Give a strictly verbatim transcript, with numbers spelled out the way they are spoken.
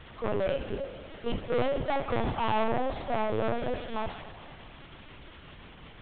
colegio y cuenta con aún salones más